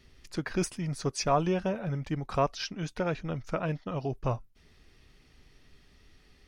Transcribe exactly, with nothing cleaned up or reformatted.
zur christlichen Soziallehre, einem demokratischen Österreich und einem vereinten Europa.